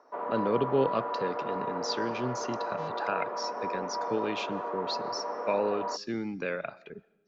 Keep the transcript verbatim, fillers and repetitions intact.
A notable uptick in insurgency attacks against coalition forces followed soon thereafter.